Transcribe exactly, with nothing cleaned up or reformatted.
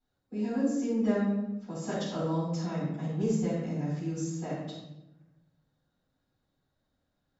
We haven't seen them for such a long time. I miss them and I feel sad.